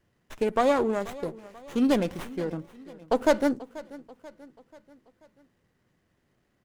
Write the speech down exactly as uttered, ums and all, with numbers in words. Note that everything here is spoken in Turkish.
İşte bayağı uğraştı. Şunu demek istiyorum. O kadın